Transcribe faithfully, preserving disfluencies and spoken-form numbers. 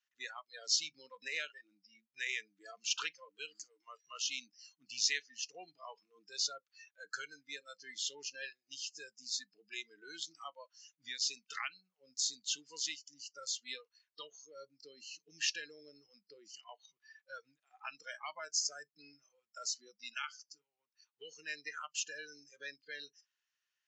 Wir haben ja siebenhundert Näherinnen, die nähen. Wir haben Stricker, Wirkmaschinen und die sehr viel Strom brauchen. Und deshalb äh, können wir natürlich so schnell nicht äh, diese Probleme lösen. Aber wir sind dran und sind zuversichtlich, dass wir doch ähm, durch Umstellungen und durch auch ähm, andere Arbeitszeiten, dass wir die Nacht, Wochenende abstellen eventuell,